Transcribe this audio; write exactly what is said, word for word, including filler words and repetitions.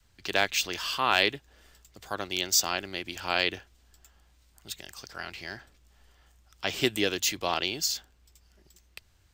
We could actually hide the part on the inside and maybe hide, I'm just going to click around here. I hid the other two bodies.